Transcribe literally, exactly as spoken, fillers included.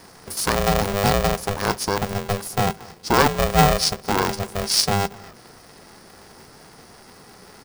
finding a meaning from outside of a big four. So I've been surprised if you see